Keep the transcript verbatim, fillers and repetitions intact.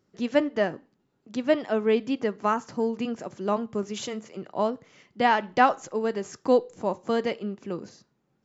Given the given already the vast holdings of long positions in oil, there are doubts over the scope for further inflows.